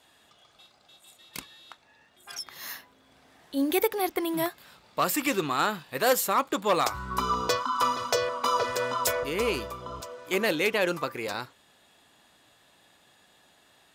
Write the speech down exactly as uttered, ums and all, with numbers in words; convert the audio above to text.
இங்க எதுக்கு நிறுத்துனீங்க? பசிக்குதுமா, ஏதாவது சாப்பிட்டு போலாம். ஏய், என்ன லேட் ஆயிடும்னு பாக்குறியா?